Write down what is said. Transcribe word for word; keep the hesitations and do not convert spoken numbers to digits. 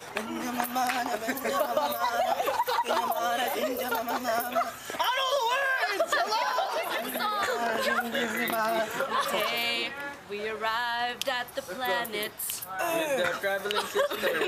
I know the words! Hello! Today we arrived at the planet. With the traveling sister.